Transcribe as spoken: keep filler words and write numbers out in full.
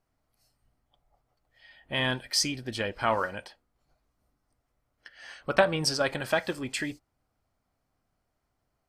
and exceed the J power in it. What that means is I can effectively treat